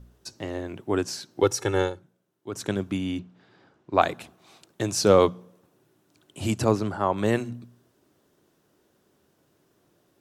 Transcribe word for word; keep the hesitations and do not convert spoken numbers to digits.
and what it's what's gonna what's gonna be like. And so he tells them how men